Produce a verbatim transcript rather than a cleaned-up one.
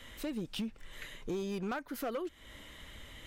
fait vécu. Et Mark Ruffalo,